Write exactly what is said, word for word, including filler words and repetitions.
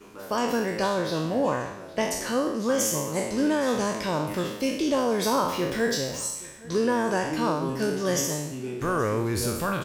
five hundred dollars or more. That's code LISTEN at Blue Nile dot com for fifty dollars off your purchase. Blue Nile dot com, code LISTEN. Burrow is a furniture